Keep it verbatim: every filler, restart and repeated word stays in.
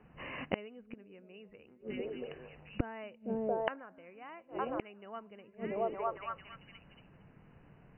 And I think it's going to be amazing. But I'm not there yet, and I know I'm going to experience it.